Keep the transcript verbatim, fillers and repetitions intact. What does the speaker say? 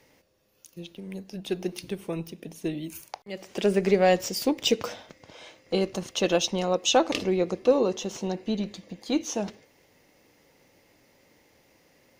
Подожди, у меня тут что-то телефон теперь завис. У меня тут разогревается супчик. И это вчерашняя лапша, которую я готовила. Сейчас она перекипятится.